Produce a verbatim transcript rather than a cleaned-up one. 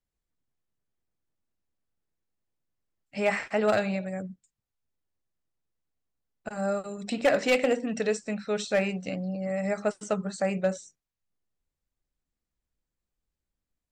هي حلوة قوي بجد. آه، وفي ك- في أكلات interesting في بورسعيد، يعني هي خاصة ببورسعيد بس.